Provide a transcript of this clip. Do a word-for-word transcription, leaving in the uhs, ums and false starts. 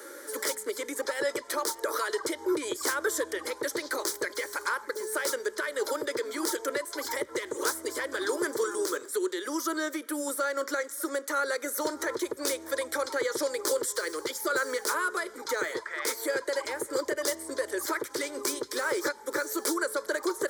Du kriegst mich in diese Bälle getoppt, doch alle Titten, die ich habe, schütteln hektisch den Kopf. Dank der veratmeten Zeilen wird deine Runde gemutet. Du nennst mich fett, denn du hast nicht einmal Lungenvolumen. So delusional wie du sein und leinst zu mentaler Gesundheit. Kicken legt für den Konter ja schon den Grundstein. Und ich soll an mir arbeiten, geil. Okay. Ich höre deine ersten und deine letzten Battles. Fuck, klingen die gleich. Du kannst so tun, als ob deine Kunst